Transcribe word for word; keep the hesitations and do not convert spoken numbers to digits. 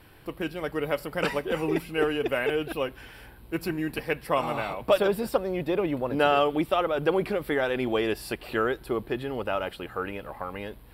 the pigeon? Like, would it have some kind of like evolutionary advantage? Like, it's immune to head trauma uh, now. But so is this something you did or you wanted no, to do? No, we thought about it. Then we couldn't figure out any way to secure it to a pigeon without actually hurting it or harming it.